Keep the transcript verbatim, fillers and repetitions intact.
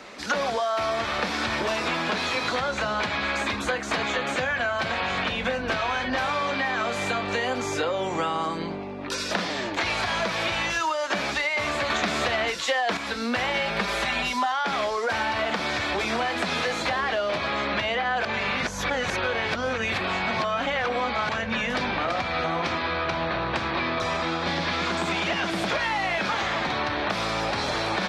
The wall, when you put your clothes on, seems like such a turn on, even though I know now something's so wrong. These are a few of the things that you say just to make it seem alright. We went to the Scotto, made out of Christmas, but I believe more hair one when you mow. See, you scream!